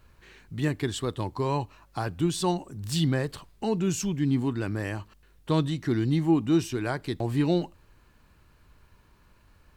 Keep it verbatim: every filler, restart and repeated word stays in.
bien qu'elle soit encore à deux cent dix mètres en dessous du niveau de la mer, tandis que le niveau de ce lac est environ